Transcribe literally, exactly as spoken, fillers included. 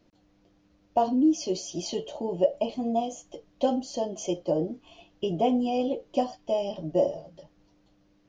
Parmi ceux-ci se trouvent Ernest Thompson Seton et Daniel Carter Bird.